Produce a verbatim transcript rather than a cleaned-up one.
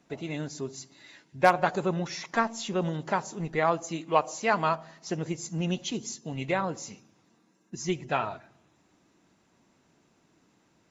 pe tine însuți. Dar dacă vă mușcați și vă mâncați unii pe alții, luați seama să nu fiți nimiciți unii de alții. Zic dar,